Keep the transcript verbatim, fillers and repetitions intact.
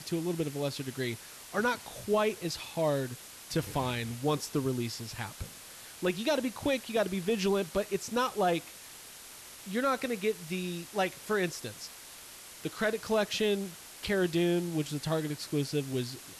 to a little bit of a lesser degree, are not quite as hard to find once the releases happen. Like, you got to be quick, you got to be vigilant, but it's not like you're not going to get the, like, for instance, the Credit Collection Cara Dune, which is a Target exclusive, was